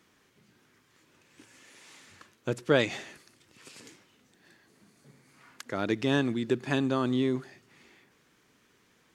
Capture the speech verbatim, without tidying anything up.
Let's pray. God, again, we depend on you.